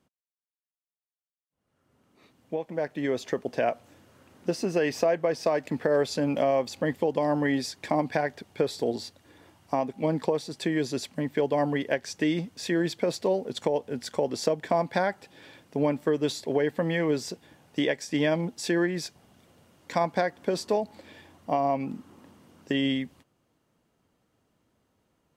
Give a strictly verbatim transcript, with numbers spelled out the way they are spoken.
Welcome back to U S Triple Tap. This is a side-by-side comparison of Springfield Armory's compact pistols. Uh, the one closest to you is the Springfield Armory X D series pistol. It's called it's called the subcompact. The one furthest away from you is the X D M series compact pistol. Um, the